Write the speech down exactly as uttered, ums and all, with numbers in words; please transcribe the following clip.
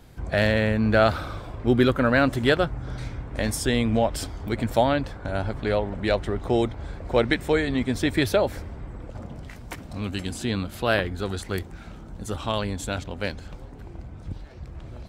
and uh, we'll be looking around together and seeing what we can find. Uh, hopefully I'll be able to record quite a bit for you and you can see for yourself. I don't know if you can see in the flags, obviously it's a highly international event.